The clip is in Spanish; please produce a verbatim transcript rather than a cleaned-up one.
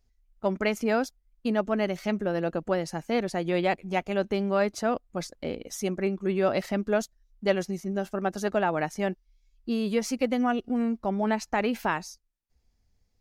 con precios y no poner ejemplo de lo que puedes hacer. O sea, yo ya, ya que lo tengo hecho, pues eh, siempre incluyo ejemplos de los distintos formatos de colaboración. Y yo sí que tengo un, como unas tarifas